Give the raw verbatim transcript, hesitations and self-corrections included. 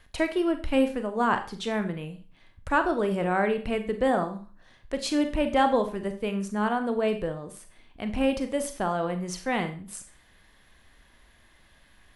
Turkey would pay for the lot to Germany, probably had already paid the bill, but she would pay double for the things not on the way bills, and pay to this fellow and his friends.